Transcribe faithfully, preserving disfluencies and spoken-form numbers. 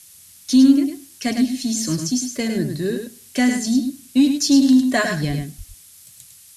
King qualifie son système de quasi-utilitarien.